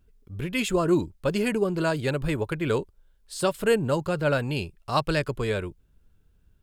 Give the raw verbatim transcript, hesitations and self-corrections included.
British వారు పదిహేడు వందల ఎనభై ఒకటిలో సఫ్రెన్ నౌకాదళాన్ని ఆపలేకపోయారు.